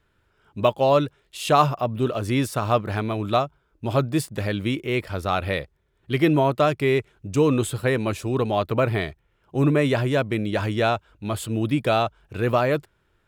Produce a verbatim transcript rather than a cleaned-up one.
بقول شاہ عبدالعزیز صاحب رحمہ اللہ محدث دہلوی ایک ہزار ہے لیکن موطا کے جو نسخے مشہور و معتبر ہیں ان میں یحییٰ بن یحییٰ مصمودی کا روایت